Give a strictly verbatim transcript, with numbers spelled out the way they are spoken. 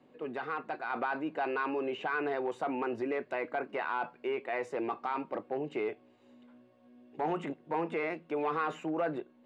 तो जहां तक आबादी का नामो निशान है वो सब मंजिलें तय करके आप एक ऐसे मकाम पर पहुंचे पहुंच पहुंचे कि वहां सूरज